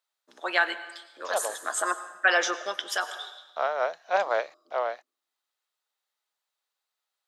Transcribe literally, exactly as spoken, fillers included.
Regardez, le reste, ah bon. ça m'a pas la Joconde, tout ça. Ah ouais, ah ouais, ah ouais.